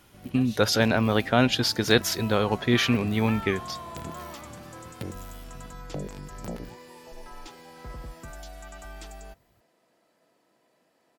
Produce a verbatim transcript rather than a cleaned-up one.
dass ein amerikanisches Gesetz in der Europäischen Union gilt.